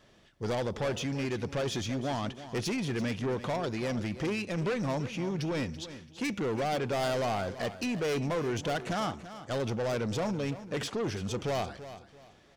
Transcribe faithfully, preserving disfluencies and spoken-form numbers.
With all the parts you need at the prices you want, it's easy to make your car the M V P and bring home huge wins. Keep your ride or die alive at ebay motors dot com. Eligible items only. Exclusions apply.